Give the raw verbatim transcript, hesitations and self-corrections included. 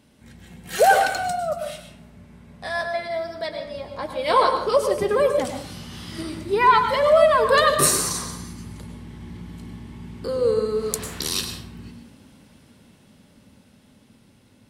Uh, maybe that was a bad idea. Actually, no, I'm closer to the race now. Yeah, I'm gonna win, I'm gonna... Uh...